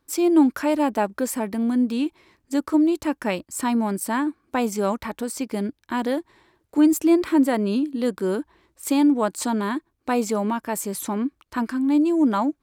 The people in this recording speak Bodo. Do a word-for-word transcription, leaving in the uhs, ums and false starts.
मोनसे नंखाय रादाब गोसारदोंमोन दि जोखोमनि थाखाय साइमन्ड्सआ बायजोआव थाथ'सिगोन आरो कुइन्सलेन्ड हानजानि लोगो शेन वाटसनआ बायजोआव माखासे सम थांखांनायनि उनाव